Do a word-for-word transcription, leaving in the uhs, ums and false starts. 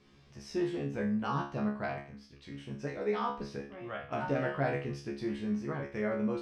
decisions are not democratic institutions. They are the opposite right. of right. democratic institutions. You're right. They are the most